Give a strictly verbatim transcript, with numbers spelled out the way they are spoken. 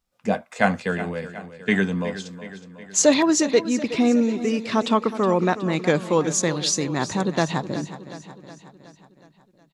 got kind of carried away, bigger than most. So how was it that you became the cartographer or map maker for the Salish Sea map? How did that happen?